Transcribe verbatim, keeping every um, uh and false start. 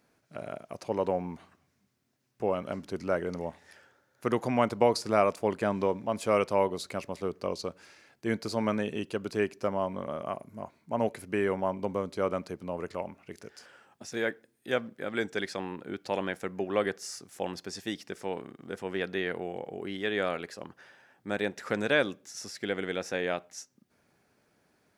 eh, att hålla dem på en, en betydligt lägre nivå. För då kommer man tillbaka till det här att folk ändå, man kör ett tag och så kanske man slutar. Och så. Det är ju inte som en ICA-butik där man, ja, man åker förbi och man, de behöver inte göra den typen av reklam riktigt. Alltså jag, jag, jag vill inte liksom uttala mig för bolagets form specifikt. Det får, det får vd och, och I R göra liksom. Men rent generellt så skulle jag väl vilja säga att